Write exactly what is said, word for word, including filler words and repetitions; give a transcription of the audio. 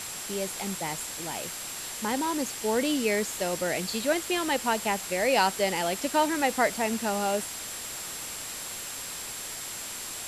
happiest and best life. My mom is forty years sober, and she joins me on my podcast very often. I like to call her my part-time co-host.